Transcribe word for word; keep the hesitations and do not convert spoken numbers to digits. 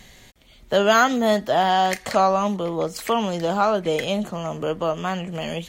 The round meant that Columba was formerly the holiday in Columba, but management